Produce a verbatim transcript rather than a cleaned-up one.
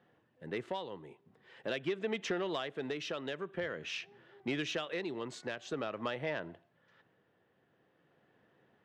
and they follow me. And I give them eternal life, and they shall never perish, neither shall anyone snatch them out of my hand.